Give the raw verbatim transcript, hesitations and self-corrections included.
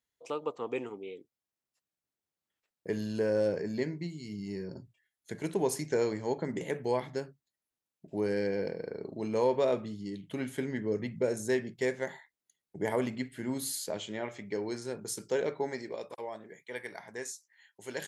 اتلخبط ما بينهم يعني. ال- الليمبي فكرته بسيطة أوي. هو كان بيحب واحدة و... واللي هو بقى بي... طول الفيلم بيوريك بقى ازاي بيكافح وبيحاول يجيب فلوس عشان يعرف يتجوزها، بس بطريقة كوميدي بقى طبعا، بيحكي لك الأحداث وفي الآخر